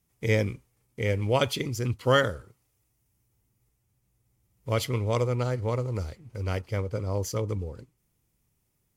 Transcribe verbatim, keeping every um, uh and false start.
in, in watchings and prayer. Watchmen, what of the night? What of the night? The night cometh and also the morning.